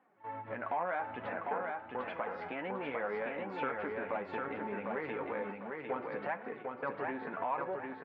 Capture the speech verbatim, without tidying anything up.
An R F detector works by scanning the area in search of devices emitting radio waves. Once detected, they'll produce an audible